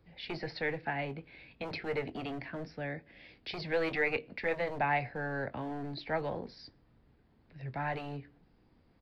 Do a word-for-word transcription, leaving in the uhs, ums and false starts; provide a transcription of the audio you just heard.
She's a certified intuitive eating counselor. She's really dri- driven by her own struggles with her body,